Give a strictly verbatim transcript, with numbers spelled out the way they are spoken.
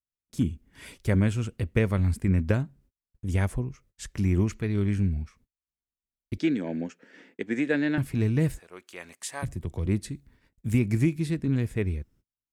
Κι και αμέσως επέβαλαν στην ΕΝΤΑ διάφορους σκληρούς περιορισμούς. Εκείνη όμως, επειδή ήταν ένα φιλελεύθερο και ανεξάρτητο κορίτσι, διεκδίκησε την ελευθερία του.